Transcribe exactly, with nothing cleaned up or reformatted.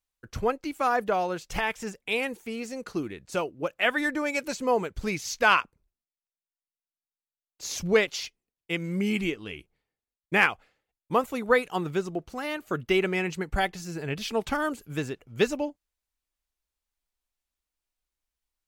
for twenty-five dollars, taxes and fees included. So whatever you're doing at this moment, please stop. Switch immediately. Now, monthly rate on the Visible plan for data management practices and additional terms, visit Visible.